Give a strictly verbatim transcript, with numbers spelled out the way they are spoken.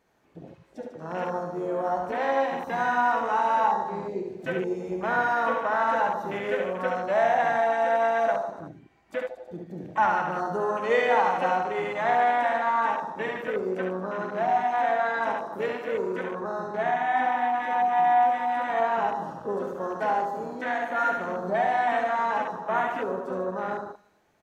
Adeus até saudade de mão partiu Mandela. Abandonei a Gabriela, prefiro Mandela, prefiro Mandela. Os fantasminhas da Mandela, partiu tomando.